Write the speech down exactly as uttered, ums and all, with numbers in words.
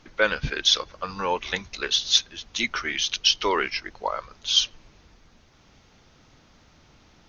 The benefits of unrolled linked lists is decreased storage requirements.